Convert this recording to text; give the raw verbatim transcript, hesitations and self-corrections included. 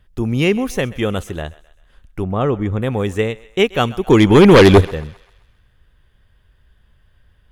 তুমিয়েই মোৰ চেম্পিয়ন আছিলা। তোমাৰ অবিহনে মই যে এই কামটো কৰিবই নোৱাৰিলোহেঁতেন।